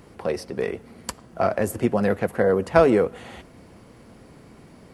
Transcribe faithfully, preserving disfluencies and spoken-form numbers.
place to be, uh, as the people in the aircraft carrier would tell you.